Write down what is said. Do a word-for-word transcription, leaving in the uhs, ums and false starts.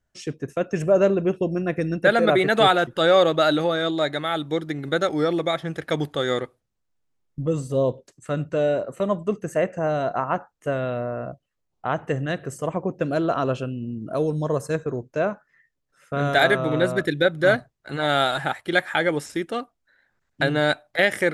بتتفتش بقى، ده اللي بيطلب منك ان انت ده لما بتقلع في بينادوا على الكرسي. الطياره بقى، اللي هو يلا يا جماعه البوردنج بدأ ويلا بقى عشان تركبوا الطياره. بالظبط. فانت فانا فضلت ساعتها قعدت قعدت هناك. الصراحه كنت مقلق علشان اول مره اسافر وبتاع. ف انت عارف بمناسبه الباب اه ده، انا هحكي لك حاجه بسيطه. مم. انا اخر